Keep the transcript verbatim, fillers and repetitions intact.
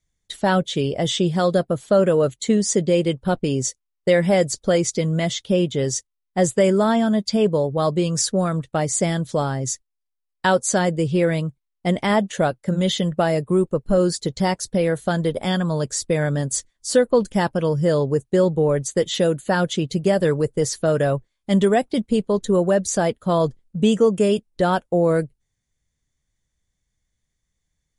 Fauci as she held up a photo of two sedated puppies, their heads placed in mesh cages, as they lie on a table while being swarmed by sandflies. Outside the hearing, an ad truck commissioned by a group opposed to taxpayer-funded animal experiments circled Capitol Hill with billboards that showed Fauci together with this photo and directed people to a website called Beaglegate dot org.